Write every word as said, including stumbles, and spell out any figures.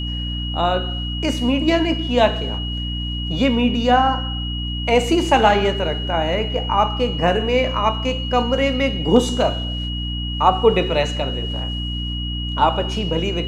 आ, इस मीडिया ने किया क्या? ये मीडिया ऐसी सलाहियत रखता है कि आपके घर में, आपके कमरे में घुसकर आपको डिप्रेस कर देता है। आप अच्छी भली